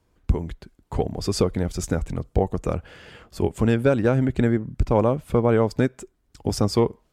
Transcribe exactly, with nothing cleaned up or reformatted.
punkt com och så söker ni efter Snett inåt bakåt där. Så får ni välja hur mycket ni vill betala för varje avsnitt och sen så